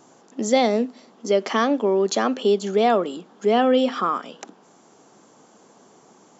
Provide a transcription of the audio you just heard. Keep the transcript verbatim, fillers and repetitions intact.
Then the kangaroo jumped really, really high.